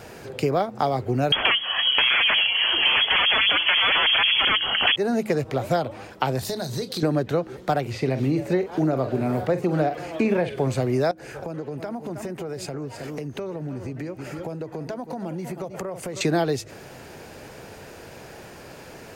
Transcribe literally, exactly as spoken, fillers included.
que va a vacunar. Tienen que desplazar a decenas de kilómetros para que se le administre una vacuna. Nos parece una irresponsabilidad cuando contamos con centros de salud en todos los municipios, cuando contamos con magníficos profesionales.